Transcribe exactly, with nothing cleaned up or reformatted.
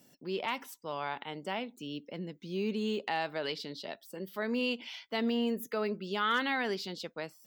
we explore and dive deep in the beauty of relationships. And for me, that means going beyond our relationship with